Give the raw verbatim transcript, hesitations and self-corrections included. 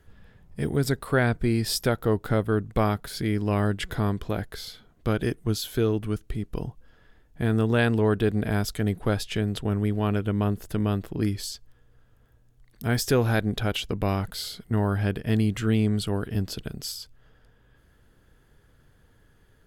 It was a crappy, stucco-covered, boxy, large complex, but it was filled with people, and the landlord didn't ask any questions when we wanted a month-to-month lease. I still hadn't touched the box, nor had any dreams or incidents.